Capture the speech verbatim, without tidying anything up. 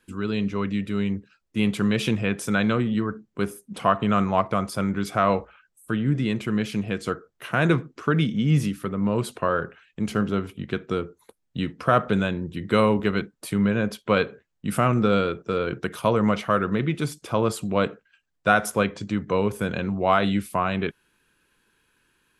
Really enjoyed you doing the intermission hits. And I know you were with talking on Locked On Senators, how for you, the intermission hits are kind of pretty easy for the most part in terms of you get the, you prep and then you go give it two minutes, but you found the, the, the color much harder. Maybe just tell us what that's like to do both and, and why you find it.